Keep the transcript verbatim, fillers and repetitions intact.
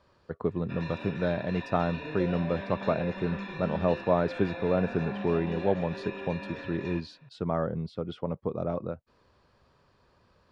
equivalent number. I think there, anytime, free number, talk about anything mental health wise, physical, anything that's worrying you. one one six one two three is Samaritan. So I just want to put that out there.